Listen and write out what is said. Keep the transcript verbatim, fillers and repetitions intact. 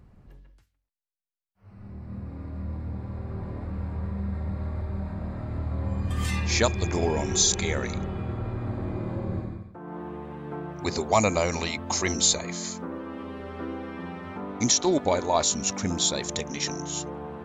Shut the door on Scary with the one and only CrimSafe. Installed by licensed CrimSafe technicians.